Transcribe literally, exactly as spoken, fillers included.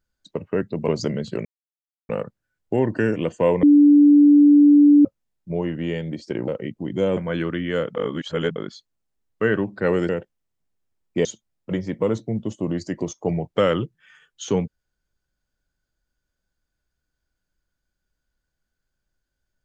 es perfecto para de mencionar, porque la fauna muy bien distribuida y cuidada, la mayoría de isletas, pero cabe decir que los principales puntos turísticos como tal son